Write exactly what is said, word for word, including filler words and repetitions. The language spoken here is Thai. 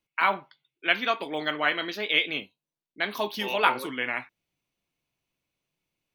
เอ้าแล้วที่เราตกลงกันไว้มันไม่ใช่เอ๊ะนี่นั้นเขาคิวเขาหลังสุดเลยนะ